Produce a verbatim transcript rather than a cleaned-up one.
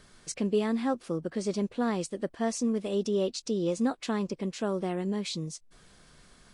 This can be unhelpful because it implies that the person with A D H D is not trying to control their emotions.